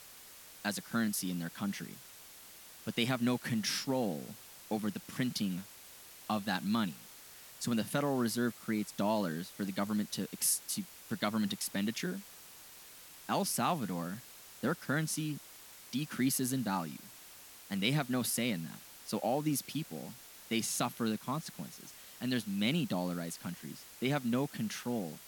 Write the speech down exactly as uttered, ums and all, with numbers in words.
as a currency in their country, but they have no control over the printing of that money. So when the Federal Reserve creates dollars for the government to, ex to for government expenditure, El Salvador, their currency decreases in value, and they have no say in that. So all these people, they suffer the consequences. And there's many dollarized countries. They have no control